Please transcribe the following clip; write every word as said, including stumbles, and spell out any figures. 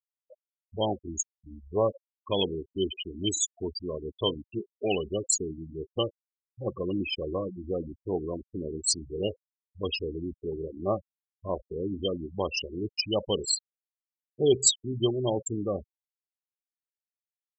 banka üstünde kalabalık geçtiğimiz koşullarda tabii ki olacak sevgili dostlar. Bakalım inşallah güzel bir program sunarım sizlere. Başarılı bir programla haftaya güzel bir başlangıç yaparız. Evet, videomun altında